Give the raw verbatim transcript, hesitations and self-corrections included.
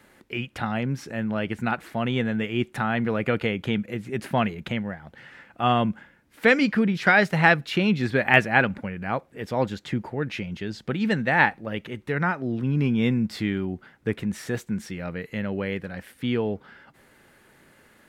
eight times and like it's not funny, and then the eighth time you're like, okay, it came, it's, it's funny, it came around. Um, Femi Kuti tries to have changes, but as Adam pointed out, it's all just two chord changes. But even that, like, it, they're not leaning into the consistency of it in a way that I feel